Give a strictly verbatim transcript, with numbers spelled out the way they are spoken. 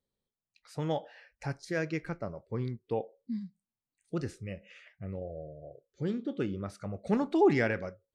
その立ち上げ方のポイントをですね、うん、あの、ポイントといいますか、もうこの通りやれば